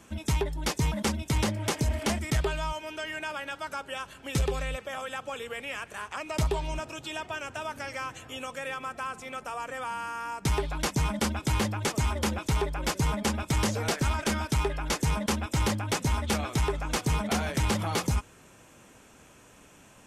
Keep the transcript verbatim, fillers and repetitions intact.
Le tiré para el bajo mundo y una vaina pa' capiar. Miré por el espejo y la poli venía atrás. Andaba con una trucha y la pana estaba cargada. Y no quería matar si no estaba arrebata.